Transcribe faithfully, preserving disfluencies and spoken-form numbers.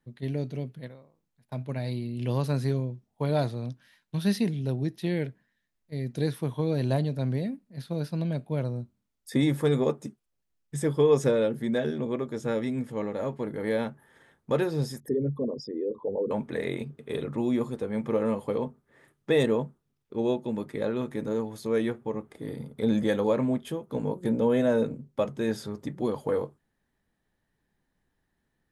que el otro, pero están por ahí. Y los dos han sido juegazos, ¿no? No sé si el The Witcher eh, tres fue juego del año también. Eso, eso no me acuerdo. Sí, fue el GOTY. Ese juego, o sea, al final me acuerdo que estaba bien infravalorado porque había varios así streamers conocidos como Auronplay, el Rubio, que también probaron el juego, pero hubo como que algo que no les gustó a ellos porque el dialogar mucho como que no era parte de su tipo de juego.